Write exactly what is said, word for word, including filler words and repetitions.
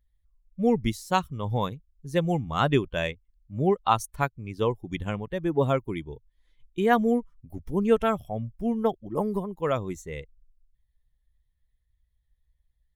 মোৰ বিশ্বাস নহয় যে মোৰ মা-দেউতাই মোৰ আস্থাক নিজৰ সুবিধাৰ মতে ব্যৱহাৰ কৰিব। এয়া মোৰ গোপনীয়তাৰ সম্পূৰ্ণ উলংঘন কৰা হৈছে।